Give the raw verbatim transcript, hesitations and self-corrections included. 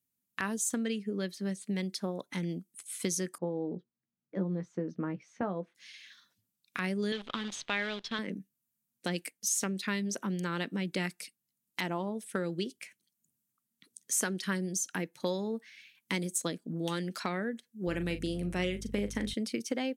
as somebody who lives with mental and physical illnesses myself, I live on spiral time. Like sometimes I'm not at my deck at all for a week. Sometimes I pull and it's like one card. What am I being invited to pay attention to today?